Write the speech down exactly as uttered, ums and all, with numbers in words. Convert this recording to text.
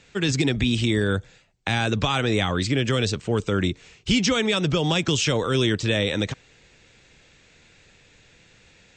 is going to be here at the bottom of the hour. He's going to join us at four thirty. He joined me on the Bill Michaels show earlier today, and the